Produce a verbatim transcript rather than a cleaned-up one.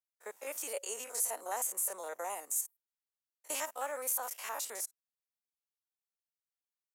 for fifty to eighty percent less in similar brands. They have buttery soft cashews